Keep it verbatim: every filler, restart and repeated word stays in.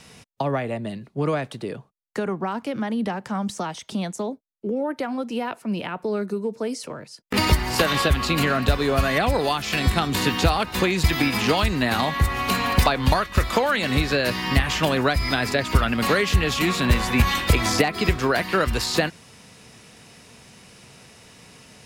All right, I'm in. What do I have to do? Go to rocketmoney.com slash cancel or download the app from the Apple or Google Play stores. seven seventeen here on W M A L, where Washington comes to talk. Pleased to be joined now by Mark Krikorian. He's a nationally recognized expert on immigration issues and is the executive director of the Center